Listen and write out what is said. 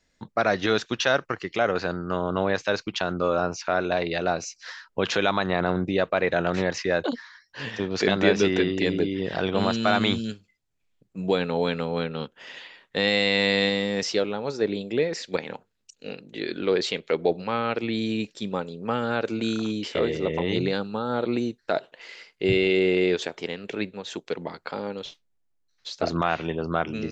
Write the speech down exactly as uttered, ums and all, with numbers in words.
para yo escuchar, porque claro, o sea, no, no voy a estar escuchando dancehall ahí a las ocho de la mañana un día para ir a la universidad. Estoy Te buscando entiendo, te entiendo. así algo más para mí. Mm, bueno, bueno, bueno. Eh, si hablamos del inglés, bueno, mm, yo- lo de siempre, Bob Marley, Kimani Marley, ¿sabes? La Ok. familia Marley, tal. Eh, o sea, tienen ritmos súper bacanos, Los tal. Marley, los Marley,